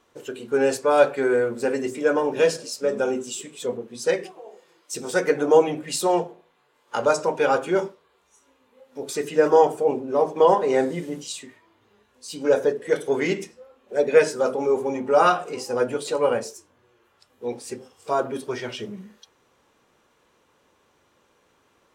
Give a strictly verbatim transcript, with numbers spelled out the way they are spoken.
Pour ceux qui ne connaissent pas, que vous avez des filaments de graisse qui se mettent dans les tissus qui sont un peu plus secs. C'est pour ça qu'elle demande une cuisson à basse température pour que ces filaments fondent lentement et imbibent les tissus. Si vous la faites cuire trop vite, la graisse va tomber au fond du plat et ça va durcir le reste. Donc c'est pas le but recherché.